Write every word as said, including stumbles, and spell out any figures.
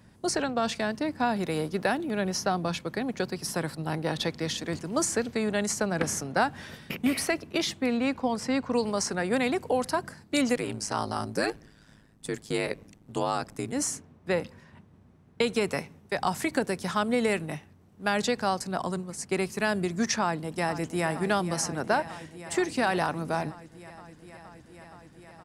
Mısır'ın başkenti Kahire'ye giden Yunanistan Başbakanı Mitsotakis tarafından gerçekleştirildi. Mısır ve Yunanistan arasında Yüksek İşbirliği Konseyi kurulmasına yönelik ortak bildiri imzalandı. Türkiye, Doğu Akdeniz ve Ege'de ve Afrika'daki hamlelerini mercek altına alınması gerektiren bir güç haline geldi diyen Yunan basını da Türkiye alarmı verdi.